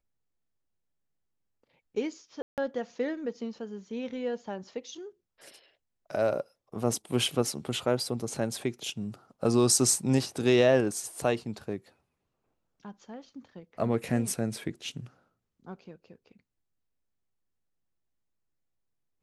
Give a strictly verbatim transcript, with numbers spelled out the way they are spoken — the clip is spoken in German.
Ist äh, der Film bzw. Serie Science Fiction? Äh, was, besch- was beschreibst du unter Science Fiction? Also es ist nicht reell, es ist Zeichentrick, Ah, Zeichentrick. aber kein Okay. Science Fiction. Okay, okay, okay.